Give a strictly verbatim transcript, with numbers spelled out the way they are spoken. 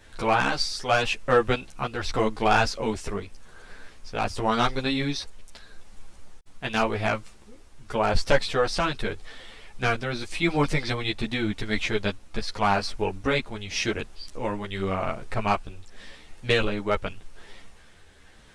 glass slash urban underscore glass oh three. So that's the one I'm going to use. And now we have glass texture assigned to it. Now there's a few more things that we need to do to make sure that this glass will break when you shoot it, or when you uh, come up and melee weapon.